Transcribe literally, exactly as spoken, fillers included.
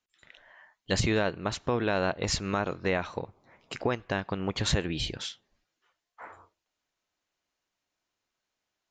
La ciudad más poblada es Mar de Ajó, que cuenta con muchos servicios.